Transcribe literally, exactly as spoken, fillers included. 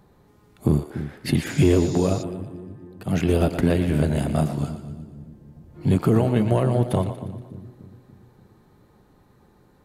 Oh, s'il fuyait au bois, quand je les rappelais, il venait à ma voix. Une colombe et moi l'entendons.